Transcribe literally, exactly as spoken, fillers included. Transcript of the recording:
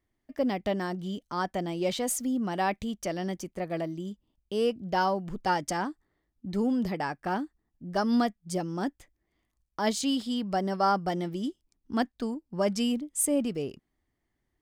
ಸಹಾಯಕ ನಟನಾಗಿ ಆತನ ಯಶಸ್ವಿ ಮರಾಠಿ ಚಲನಚಿತ್ರಗಳಲ್ಲಿ ಏಕ್ ಡಾವ್ ಭುತಾಚಾ, ಧೂಮ್ ಧಡಾಕಾ, ಗಮ್ಮತ್ ಜಮ್ಮತ್, ಅಶೀ ಹೀ ಬನವಾ ಬನವಿ ಮತ್ತು ವಜೀರ್ ಸೇರಿವೆ.